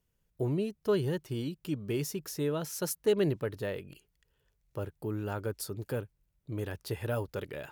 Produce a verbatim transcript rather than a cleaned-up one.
उम्मीद तो यह थी कि बेसिक सेवा सस्ते में निपट जाएगी, पर कुल लागत सुनकर मेरा चेहरा उतर गया।